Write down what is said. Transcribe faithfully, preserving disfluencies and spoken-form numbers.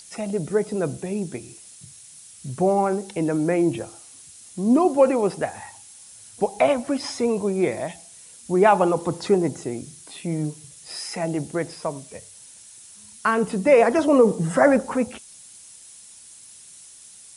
celebrating a baby born in a manger. Nobody was there. But every single year, we have an opportunity to celebrate something. And today, I just want to very quickly